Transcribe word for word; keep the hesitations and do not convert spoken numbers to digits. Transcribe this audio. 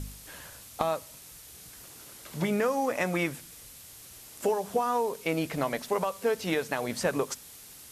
Uh, we know, and we've, for a while in economics, for about thirty years now, we've said, look,